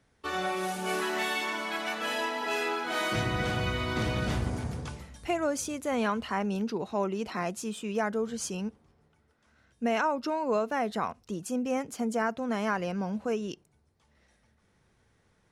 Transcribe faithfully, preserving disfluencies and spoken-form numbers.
佩洛西赞扬台民主后离台继续亚洲之行。美澳中俄外长抵金边参加东南亚联盟会议。